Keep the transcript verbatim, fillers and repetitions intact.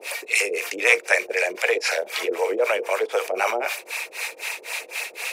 eh, directa entre la empresa y el gobierno del Congreso de Panamá